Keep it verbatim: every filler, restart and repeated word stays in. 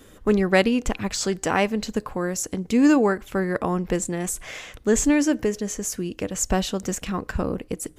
When you're ready to actually dive into the course and do the work for your own business, listeners of Business is Sweet get a special discount code. It's